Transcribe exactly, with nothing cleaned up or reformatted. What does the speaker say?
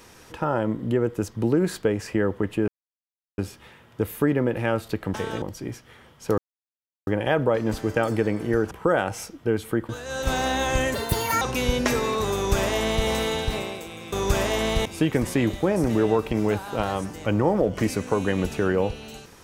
time give it this blue space here, which is, is the freedom it has to compare frequencies. So we're going to add brightness without getting ear to press those frequencies. So you can see when we're working with um, a normal piece of program material,